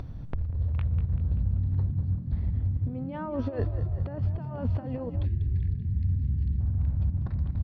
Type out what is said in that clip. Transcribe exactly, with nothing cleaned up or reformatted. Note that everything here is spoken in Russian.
Меня уже достало салют.